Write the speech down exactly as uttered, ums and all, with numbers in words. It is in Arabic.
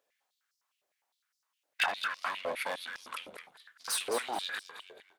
أيوة أيوة فاهم. بس هو